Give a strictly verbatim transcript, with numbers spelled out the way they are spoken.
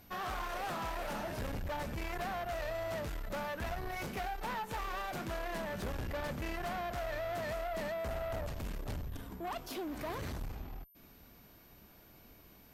झुमका गिरा रे बरेली के बाजार में, झुमका गिरा रे। What झुमका?